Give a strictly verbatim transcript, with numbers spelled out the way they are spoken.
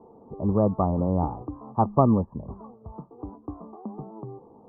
and read by an A I. Have fun listening.